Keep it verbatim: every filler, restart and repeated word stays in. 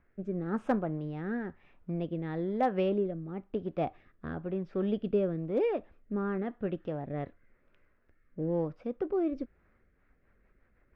இது நாசம் பண்ணியா, இன்னைக்கு நல்லா வேலியில் மாட்டிக்கிட்ட அப்படின்னு சொல்லிக்கிட்டே வந்து மானை பிடிக்க வர்றார். ஓ செத்து போயிருச்சு